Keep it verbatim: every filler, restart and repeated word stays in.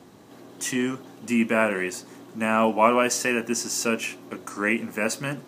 two D batteries. Now, why do I say that this is such a great investment?